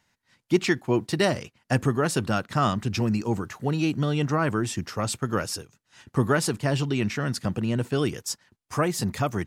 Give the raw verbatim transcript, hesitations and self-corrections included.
Get your quote today at Progressive dot com to join the over twenty-eight million drivers who trust Progressive. Progressive Casualty Insurance Company and Affiliates. Price and coverage